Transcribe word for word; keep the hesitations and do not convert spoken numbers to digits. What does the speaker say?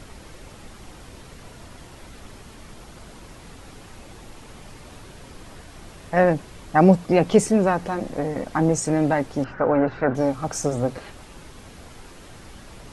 Evet. Ya, mut ya kesin zaten e, annesinin belki işte o yaşadığı haksızlık